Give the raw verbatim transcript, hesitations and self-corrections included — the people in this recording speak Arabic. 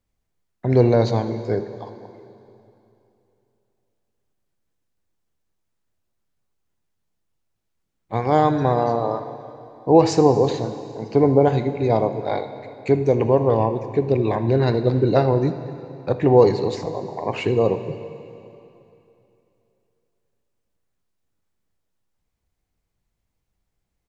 الحمد لله يا صاحبي، انت ايه الاخبار؟ انا يا عم هو السبب اصلا. قلت له امبارح يجيب لي عربية الكبده اللي بره وعربيه الكبده اللي عاملينها اللي جنب القهوه دي. اكل بايظ اصلا، انا ما اعرفش ايه القرف ده.